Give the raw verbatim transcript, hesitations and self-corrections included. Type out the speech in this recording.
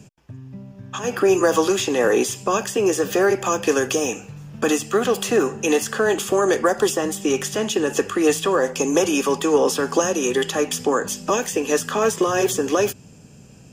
Hi Green Revolutionaries, boxing is a very popular game, but is brutal too. In its current form, it represents the extension of the prehistoric and medieval duels or gladiator-type sports. Boxing has caused lives and life